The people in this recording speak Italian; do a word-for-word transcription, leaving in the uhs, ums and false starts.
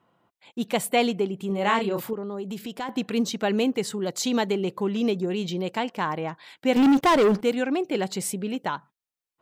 I castelli dell'itinerario furono edificati principalmente sulla cima delle colline di origine calcarea per limitare ulteriormente l'accessibilità.